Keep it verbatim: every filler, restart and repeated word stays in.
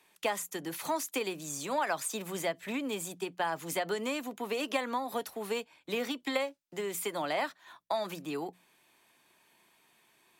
podcast de France Télévisions. Alors, s'il vous a plu, n'hésitez pas à vous abonner. Vous pouvez également retrouver les replays de C'est dans l'air en vidéo.